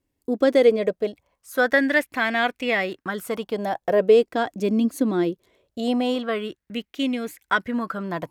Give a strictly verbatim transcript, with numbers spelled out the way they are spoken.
ഉപതെരഞ്ഞെടുപ്പിൽ സ്വതന്ത്ര സ്ഥാനാർത്ഥിയായി മത്സരിക്കുന്ന റെബേക്ക ജെന്നിംഗ്സുമായി ഇമെയിൽ വഴി വിക്കിന്യൂസ് അഭിമുഖം നടത്തി.